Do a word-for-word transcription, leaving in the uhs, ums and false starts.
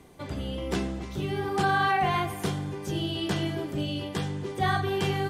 Q R S T U V W